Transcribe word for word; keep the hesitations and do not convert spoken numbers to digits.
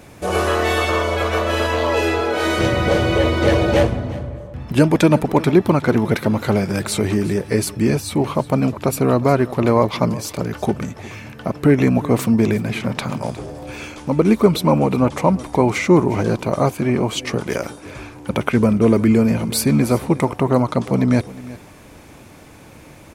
Jambo tena popote lipo na karibu katika makala ya idhaa ya Kiswahili ya S B S. Hapa ni muktasari wa habari kwa leo Alhamisi tarehe kumi Aprili mwaka elfu mbili na ishirini na tano. Mabadiliko ya msimamo wa Donald Trump kwa ushuru hayataathiri Australia, na takriban dola bilioni hamsini zafutwa kutoka makampuni mia